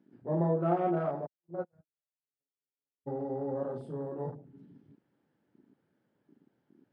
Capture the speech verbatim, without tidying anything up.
ومولانا محمد ورسوله